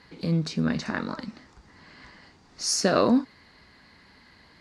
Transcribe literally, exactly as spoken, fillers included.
into my timeline. So